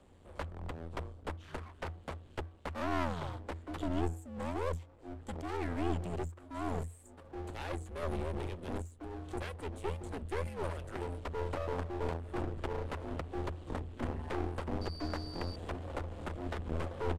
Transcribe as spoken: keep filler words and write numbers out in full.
Can you smell it? The diarrhea dude is close. I smell the ending of this. That could change the dirty laundry.